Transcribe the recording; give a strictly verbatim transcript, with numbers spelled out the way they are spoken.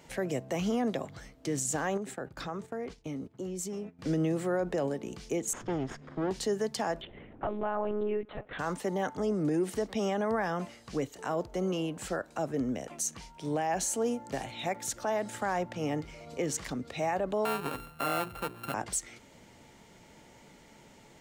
Forget the handle. Designed for comfort and easy maneuverability, it stays cool to the touch, allowing you to confidently move the pan around without the need for oven mitts. Lastly, the Hex-Clad fry pan is compatible with all cooktops.